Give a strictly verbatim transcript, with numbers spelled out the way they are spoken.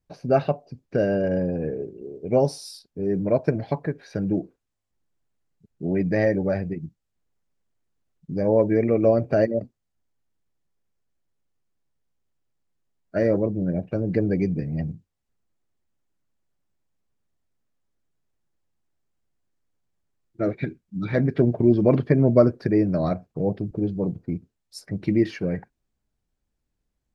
بس ده حطت آه، راس آه، مرات المحقق في صندوق واداها له بقى هدية. ده هو بيقول له لو انت ايوه. ايوه برضه من الافلام الجامده جدا يعني. انا بحب بحب توم كروز، وبرضه فيلم بالت ترين لو عارف، هو توم كروز برضه فيه بس كان كبير شويه.